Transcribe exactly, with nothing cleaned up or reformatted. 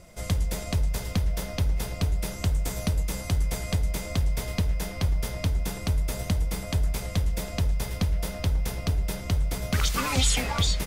External source.